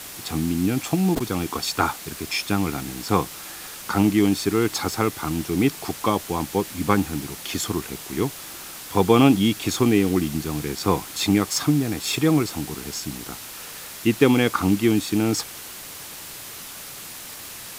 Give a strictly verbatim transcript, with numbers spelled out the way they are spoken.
정민윤 총무부장의 것이다 이렇게 주장을 하면서 강기훈 씨를 자살 방조 및 국가보안법 위반 혐의로 기소를 했고요. 법원은 이 기소 내용을 인정을 해서 징역 삼 년의 실형을 선고를 했습니다. 이 때문에 강기훈 씨는